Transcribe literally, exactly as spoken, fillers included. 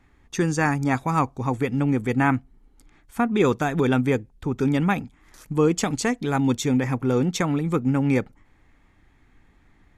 chuyên gia, nhà khoa học của Học viện Nông nghiệp Việt Nam. Phát biểu tại buổi làm việc, Thủ tướng nhấn mạnh, với trọng trách là một trường đại học lớn trong lĩnh vực nông nghiệp,